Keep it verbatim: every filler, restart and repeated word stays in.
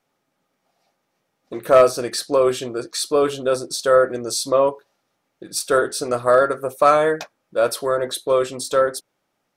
and cause an explosion. The explosion doesn't start in the smoke. It starts in the heart of the fire. That's where an explosion starts.